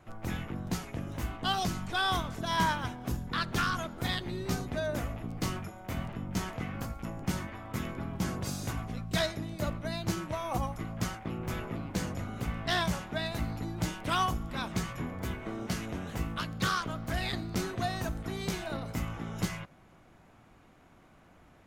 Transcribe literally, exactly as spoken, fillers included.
Of course, I, I got a brand new girl. She gave me a brand new walk and a brand new talk. I got a brand new way to feel.